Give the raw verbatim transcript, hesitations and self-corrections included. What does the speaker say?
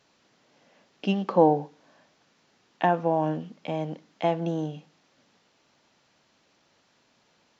Gingko, Enervon and Avene